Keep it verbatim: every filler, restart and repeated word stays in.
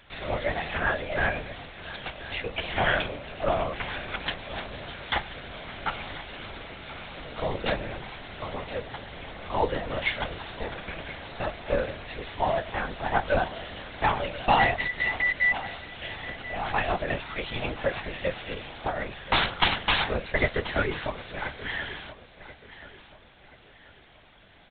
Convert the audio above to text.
organisator Julian of golden, golden mushrooms. That's the two smaller towns that have the bounding fire. Yeah, my oven is preheating for three fifty. Sorry. Let's forget to tell you folks that.